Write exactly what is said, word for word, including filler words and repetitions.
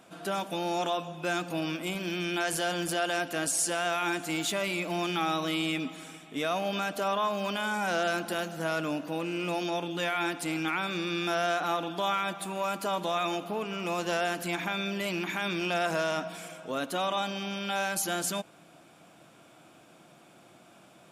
اتقوا ربكم إن زلزلة الساعة شيء عظيم يوم ترونها تذهل كل مرضعة عما أرضعت وتضع كل ذات حمل حملها وترى الناس سكارى